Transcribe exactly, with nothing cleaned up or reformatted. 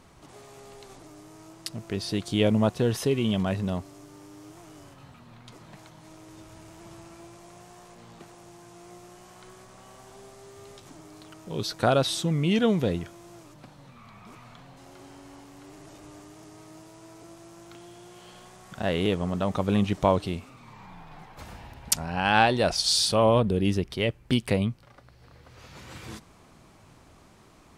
Eu pensei que ia numa terceirinha, mas não. Os caras sumiram, velho. Aê, vamos dar um cavalinho de pau aqui. Olha só, Doriz aqui é pica, hein?